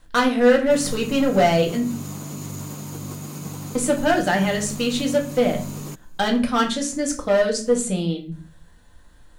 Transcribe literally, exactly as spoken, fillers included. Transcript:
I heard her sweeping away, and I suppose I had a species of fit. Unconsciousness closed the scene.